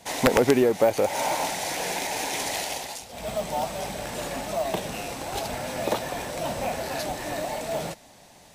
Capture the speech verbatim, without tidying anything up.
make my video better.